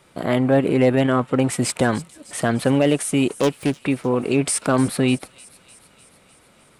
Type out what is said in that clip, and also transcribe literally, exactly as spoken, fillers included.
Android eleven operating system. Samsung Galaxy S fifty-four. It comes with